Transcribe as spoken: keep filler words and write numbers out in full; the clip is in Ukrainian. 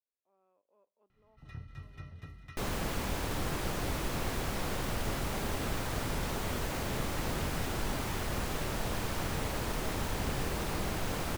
одного.